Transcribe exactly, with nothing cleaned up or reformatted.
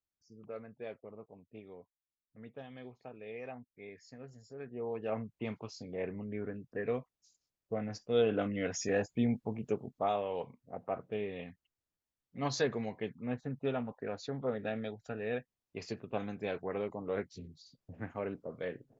Estoy totalmente de acuerdo contigo. A mí también me gusta leer, aunque siendo sincero, llevo ya un tiempo sin leerme un libro entero. Con esto de la universidad estoy un poquito ocupado. Aparte, no sé, como que no he sentido la motivación, pero a mí también me gusta leer y estoy totalmente de acuerdo con lo de que es mejor el papel.